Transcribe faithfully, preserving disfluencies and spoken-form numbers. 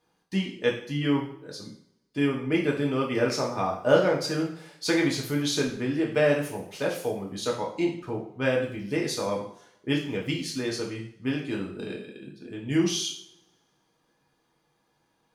fordi at de jo, altså det er jo medier, det er noget, vi alle sammen har adgang til, så kan vi selvfølgelig selv vælge, hvad er det for nogle platforme, vi så går ind på, hvad er det, vi læser om, hvilken avis læser vi, hvilket øh, news